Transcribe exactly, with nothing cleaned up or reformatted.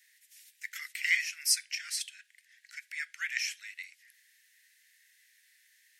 The Caucasian suggested could be a British lady.